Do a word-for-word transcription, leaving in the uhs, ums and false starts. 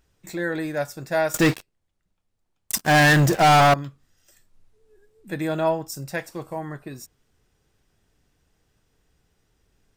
clearly. That's fantastic. And um, video notes and textbook homework is